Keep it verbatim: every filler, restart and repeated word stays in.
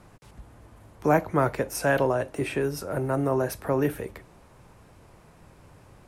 Black market satellite dishes are nonetheless prolific.